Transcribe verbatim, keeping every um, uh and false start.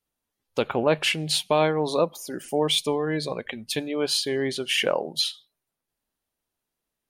The collection spirals up through four stories on a continuous series of shelves.